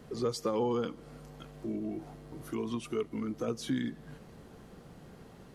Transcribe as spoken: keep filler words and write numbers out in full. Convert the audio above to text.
za stavove u filozofskoj argumentaciji